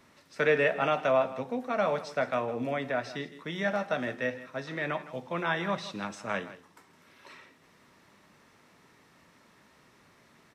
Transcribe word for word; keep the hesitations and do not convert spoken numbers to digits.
それであなたはどこから落ちたかを思い出し、悔い改めて初めの行いをしなさい。